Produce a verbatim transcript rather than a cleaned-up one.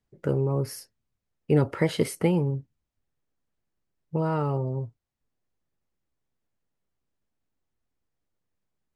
the most, you know, precious thing. Wow.